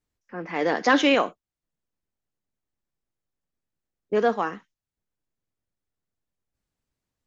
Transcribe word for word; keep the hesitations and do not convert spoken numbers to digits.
港台的张学友、刘德华。